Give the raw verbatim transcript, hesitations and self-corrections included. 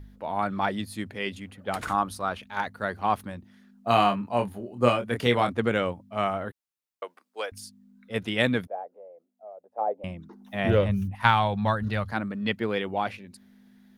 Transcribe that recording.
on my YouTube page, youtube.com slash at Craig Hoffman, um, of the the Kayvon Thibodeau uh, blitz at the end of that game, uh, the tie game, and, yeah. and how Martindale kind of manipulated Washington